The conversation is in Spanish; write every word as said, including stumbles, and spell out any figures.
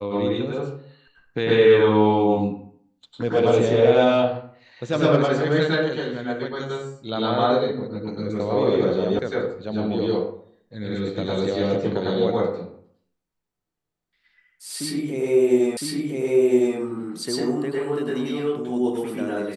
favoritas, pero me parecía, o sea, me parecía muy extraño que al final de cuentas la madre, cuando, cuando estaba viva, ya, ya, ya murió en el hospital hacía tiempo que había muerto. Sí, eh, sí, eh, según tengo entendido, tuvo dos finales.